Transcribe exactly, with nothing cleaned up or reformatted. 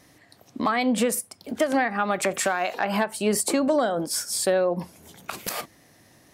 Mine just, it doesn't matter how much I try, I have to use two balloons, so